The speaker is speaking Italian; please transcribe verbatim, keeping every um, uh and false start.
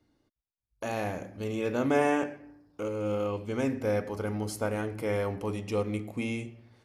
Eh, venire da me, eh, ovviamente potremmo stare anche un po' di giorni qui,